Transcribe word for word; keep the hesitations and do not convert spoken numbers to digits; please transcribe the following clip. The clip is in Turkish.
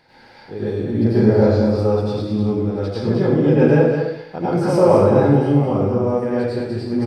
ülkede karşımıza çeşitli uygulamalar çıkacak. Yine de hem kısa vadede hem uzun vadede var gerçekleştirme